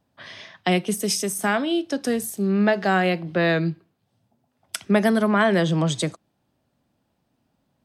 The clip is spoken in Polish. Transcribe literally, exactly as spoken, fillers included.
A jak jesteście sami, to to jest mega jakby, mega normalne, że możecie